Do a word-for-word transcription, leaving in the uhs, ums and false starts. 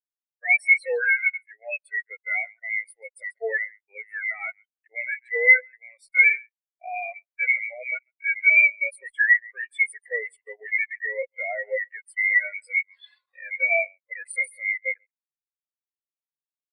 process-oriented if you want to, but the outcome is what's important, believe it or not. You want to enjoy it, you want to stay um, in the moment, and uh, that's what you're going to preach as a coach, but we need to go up to Iowa and get some wins and, and uh, put ourselves in a better